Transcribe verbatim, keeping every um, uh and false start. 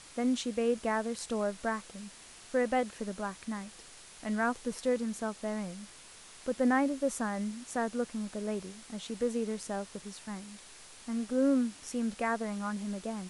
Then she bade gather store of bracken, for a bed for the Black Knight, and Ralph bestirred himself therein. But the Knight of the Sun sat looking at the lady as she busied herself with his friend, and gloom seemed gathering on him again.